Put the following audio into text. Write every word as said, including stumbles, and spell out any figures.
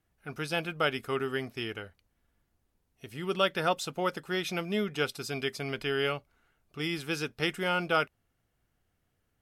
and presented by Decoder Ring Theater. If you would like to help support the creation of new Justice and Dixon material, please visit patreon dot com.